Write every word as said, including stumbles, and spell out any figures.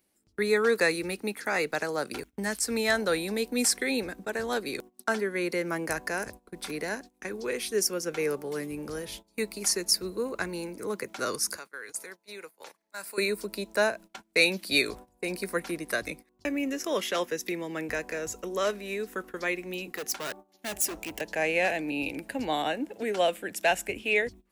Ryaruga, you make me cry, but I love you. Natsumi Ando, you make me scream, but I love you. Underrated mangaka, Uchida. I wish this was available in English. Yuki Setsugu, I mean, look at those covers. They're beautiful. Mafuyu Fukita, thank you. Thank you for Kiritani. I mean, this whole shelf is female mangakas. I love you for providing me good spot. Natsuki Takaya, I mean, come on. We love Fruits Basket here.